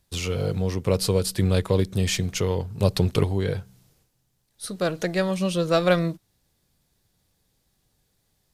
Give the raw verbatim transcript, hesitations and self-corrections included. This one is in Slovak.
že môžu pracovať s tým najkvalitnejším, čo na tom trhu je. Super, tak ja možno, že zavriem